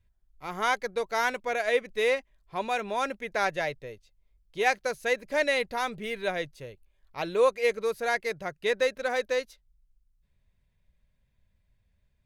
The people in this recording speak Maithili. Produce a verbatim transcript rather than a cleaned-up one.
अहाँक दोकान पर अबिते हमर मन पिता जाइत अछि, किएक तँ सदिखन एहिठाम भीड़ रहैत छैक आ लोक एक दोसराकेँ धक्के दैत रहैत अछि।